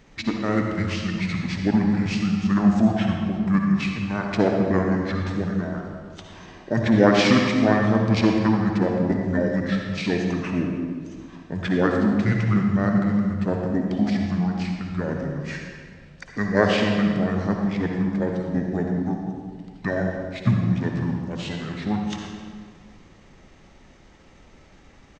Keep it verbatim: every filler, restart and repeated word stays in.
To add these things to us. What are these things? They are virtue, or goodness, and Matt talked about on June twenty-ninth. On July sixth, Brian Hunt was up here and we talked about knowledge and self-control. On July thirteenth, we had Matt in and we talked about perseverance and godliness. And last Sunday, Brian Hunt was up here talking about Brother Don Stewart was up here last Sunday, I'm sorry.